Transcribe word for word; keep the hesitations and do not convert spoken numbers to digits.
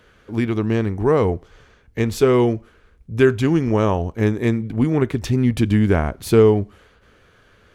lead other men and grow. And so they're doing well, and, and we want to continue to do that. So